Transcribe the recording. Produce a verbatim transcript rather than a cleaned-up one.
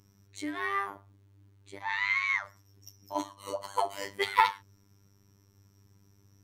Chill out. Chill out. Oh, oh, that.